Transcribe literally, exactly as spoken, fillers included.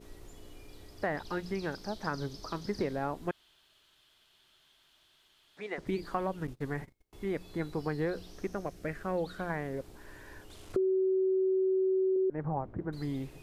แต่เอาจริงอ่ะถ้าถามถึงความพิเศษแล้วมันพี่เนี่ยพี่เข้ารอบหนึ่งใช่ไหมพี่แบบเตรียมตัวมาเยอะพี่ต้องแบบไปเข้าค่ายแบบในพอร์ตที่มันมี